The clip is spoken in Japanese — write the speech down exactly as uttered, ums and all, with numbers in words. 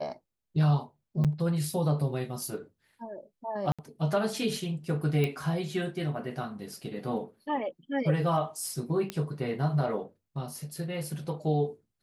て。いや、本当にそうだと思います。はい、はい、新しい新曲で怪獣っていうのが出たんですけれど、はい、はい、それがすごい曲で、なんだろう。まあ、説明するとこう、